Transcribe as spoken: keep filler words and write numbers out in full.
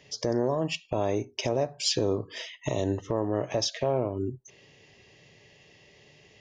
then launched by Calypso and former Ascaron.